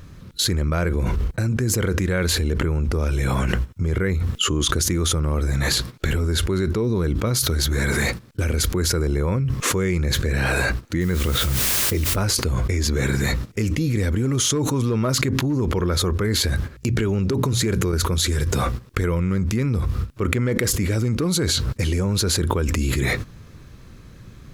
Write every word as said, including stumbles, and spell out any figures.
Sin embargo, antes de retirarse le preguntó al león: «Mi rey, sus castigos son órdenes, pero después de todo el pasto es verde». La respuesta del león fue inesperada. «Tienes razón, el pasto es verde». El tigre abrió los ojos lo más que pudo por la sorpresa y preguntó con cierto desconcierto: «Pero no entiendo, ¿por qué me ha castigado entonces?». El león se acercó al tigre.